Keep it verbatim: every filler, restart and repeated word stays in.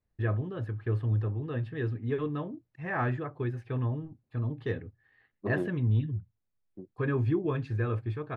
de abundância, porque eu sou muito abundante mesmo. E eu não reajo a coisas que eu não, que eu não quero. Essa Uhum. menina, quando eu vi o antes dela, eu fiquei chocado.